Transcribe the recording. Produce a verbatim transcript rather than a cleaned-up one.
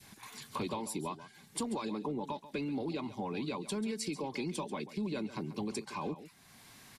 佢當時話：中華人民共和國並冇任何理由將呢一次過境作為挑釁行動嘅藉口。